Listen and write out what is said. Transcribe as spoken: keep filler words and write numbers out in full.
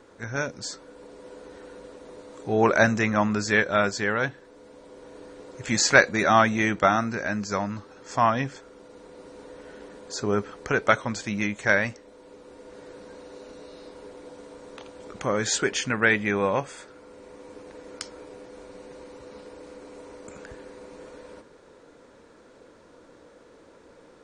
gigahertz, all ending on the zero, uh, zero. If you select the R U band, it ends on five. So we'll put it back onto the U K by switching the radio off.